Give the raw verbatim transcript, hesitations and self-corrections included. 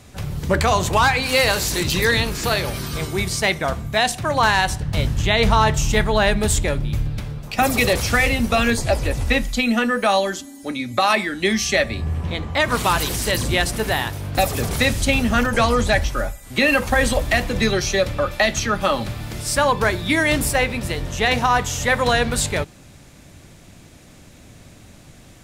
Because Y E S is year-end sale. And we've saved our best for last at J. Hodge Chevrolet of Muskogee. Come get a trade-in bonus up to fifteen hundred dollars when you buy your new Chevy. And everybody says yes to that. Up to fifteen hundred dollars extra. Get an appraisal at the dealership or at your home. Celebrate year-end savings at J. Hodge Chevrolet of Muskogee.